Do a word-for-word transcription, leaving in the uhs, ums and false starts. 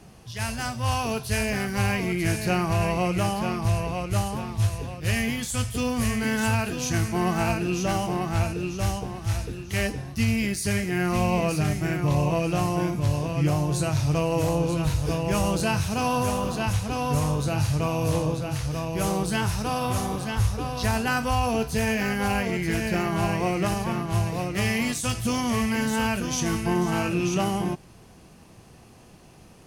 جلوات حیات حالا ای ستون عرش محلا قدیسه عالم بالا یا زهرا یا زهرا یا زهرا یا زهرا جلوات حیات حالا ای ستون عرش محلا